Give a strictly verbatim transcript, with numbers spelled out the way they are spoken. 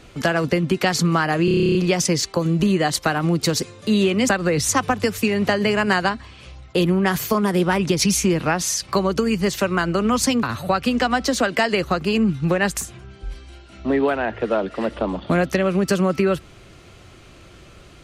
Encontrar auténticas maravillas escondidas para muchos. Y en esta tarde, esa parte occidental de Granada, en una zona de valles y sierras, como tú dices, Fernando, nos encuentra Joaquín Camacho, su alcalde. Joaquín, buenas. Muy buenas, ¿qué tal? ¿Cómo estamos? Bueno, tenemos muchos motivos